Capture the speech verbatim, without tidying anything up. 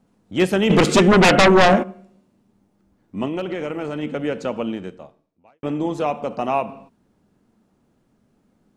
ये शनि वृश्चिक में बैठा हुआ है। मंगल के घर में शनि कभी अच्छा फल नहीं देता। भाई बंधुओं से आपका तनाव